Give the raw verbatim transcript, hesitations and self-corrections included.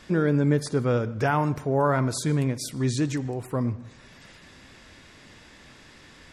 We're in the midst of a downpour. I'm assuming it's residual from